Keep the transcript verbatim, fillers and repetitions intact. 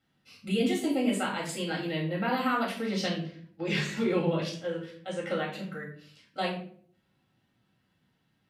The interesting thing is that I've seen, like, you know, no matter how much Bridgerton we, we all watched as, as a collective group, like,